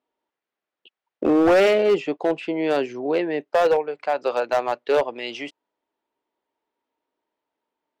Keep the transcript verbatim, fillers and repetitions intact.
Ouais, je continue à jouer, mais pas dans le cadre d'amateur, mais juste